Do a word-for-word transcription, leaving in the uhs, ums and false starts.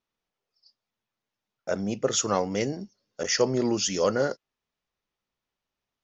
A mi personalment, això m'il·lusiona.